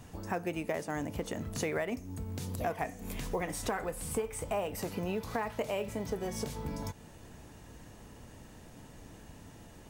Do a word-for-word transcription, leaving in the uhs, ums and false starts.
how good you guys are in the kitchen. So you ready? Yes. Okay, we're gonna start with six eggs. So can you crack the eggs into this?